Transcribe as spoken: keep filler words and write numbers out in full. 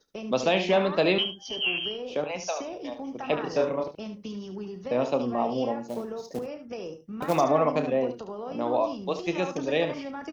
بس انا مش فاهم انت ليه مش فاهم ليه انت مش بتحب تسافر مثلا زي مثلا المعموره مثلا. فكره المعموره مكان رايق ان هو بص كده اسكندريه مش